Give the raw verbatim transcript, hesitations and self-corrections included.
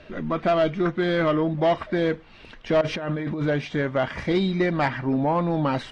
با توجه به حالا اون باخت چهارشنبه گذشته و خیلی محرومان و